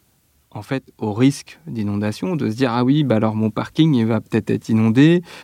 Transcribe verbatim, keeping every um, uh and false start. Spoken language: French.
en fait, au risque d'inondation, de se dire « Ah oui, bah alors mon parking il va peut-être être inondé,